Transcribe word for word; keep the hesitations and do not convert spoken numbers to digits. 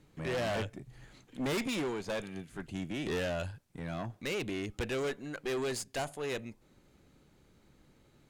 Man, yeah. I, maybe it was edited for T V. Yeah. You know? Maybe, but it, would, it was definitely a